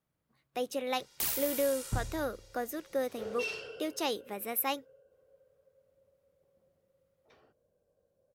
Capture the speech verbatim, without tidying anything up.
Tay chân lạnh, lư đừ, khó thở, có rút cơ thành bụng, tiêu chảy và da xanh.